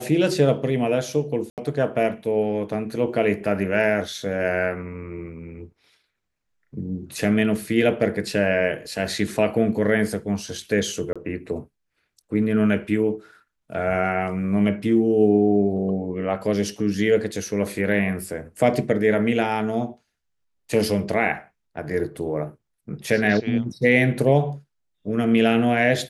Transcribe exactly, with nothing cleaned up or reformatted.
fila c'era prima, adesso col fatto che ha aperto tante località diverse, ehm, c'è meno fila perché c'è, cioè, si fa concorrenza con se stesso, capito? Quindi non è più, ehm, non è più la cosa esclusiva che c'è solo a Firenze. Infatti, per dire a Milano ce ne sono tre addirittura. Ce Sì, n'è uno sì. in centro, una a Milano Est